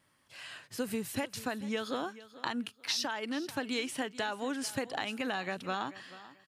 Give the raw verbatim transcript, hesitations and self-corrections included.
so viel Fett verliere, anscheinend verliere ich es halt da, wo das Fett eingelagert war.